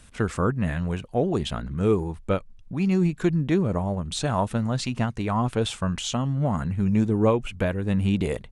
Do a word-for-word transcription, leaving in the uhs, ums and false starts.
Sir Ferdinand was always on the move, but we knew he couldn't do it all himself unless he got the office from someone who knew the ropes better than he did.